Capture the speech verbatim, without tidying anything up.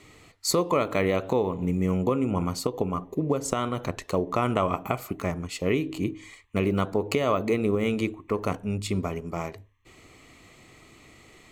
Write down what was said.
Soko la Kariakoo ni miongoni mwa masoko makubwa sana katika ukanda wa Afrika ya Mashariki na linapokea wageni wengi kutoka nchi mbalimbali.